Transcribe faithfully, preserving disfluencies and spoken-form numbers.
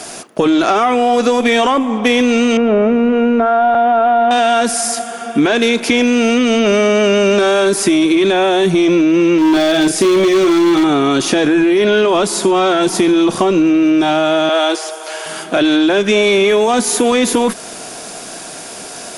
قل أعوذ برب الناس ملك الناس إله الناس من شر الوسواس الخناس الذي يوسوس